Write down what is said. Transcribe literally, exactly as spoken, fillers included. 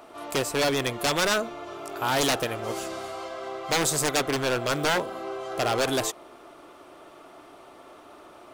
que se vea bien en cámara. Ahí la tenemos. Vamos a sacar primero el mando para ver las